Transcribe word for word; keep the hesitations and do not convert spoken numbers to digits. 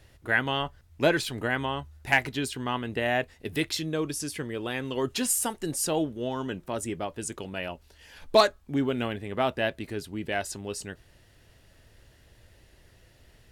Grandma, letters from grandma, packages from mom and dad, eviction notices from your landlord, just something so warm and fuzzy about physical mail. But we wouldn't know anything about that because we've asked some listener